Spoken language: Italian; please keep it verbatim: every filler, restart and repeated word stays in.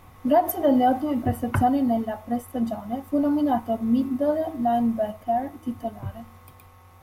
Grazie alle ottime prestazioni nella pre-stagione fu nominato middle linebacker titolare.